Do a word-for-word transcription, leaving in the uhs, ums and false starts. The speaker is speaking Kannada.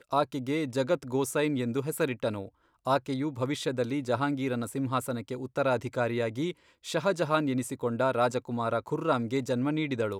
ಆಕೆಗೆ ಜಗತ್ ಗೋಸೈನ್ ಎಂದು ಹೆಸರಿಟ್ಟನು, ಆಕೆಯು ಭವಿಷ್ಯದಲ್ಲಿ ಜಹಾಂಗೀರನ ಸಿಂಹಾಸನಕ್ಕೆ ಉತ್ತರಾಧಿಕಾರಿಯಾಗಿ ಷಹಜಹಾನ್ ಎನಿಸಿಕೊಂಡ ರಾಜಕುಮಾರ ಖುರ್ರಾಮ್ಗೆ ಜನ್ಮ ನೀಡಿದಳು.